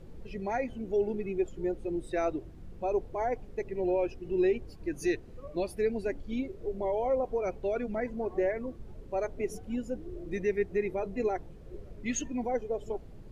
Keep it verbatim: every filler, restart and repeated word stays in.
de mais um volume de investimentos anunciado para o Parque Tecnológico do Leite, quer dizer, nós teremos aqui o maior laboratório mais moderno para a pesquisa de derivado de lácteo. Isso que não vai ajudar só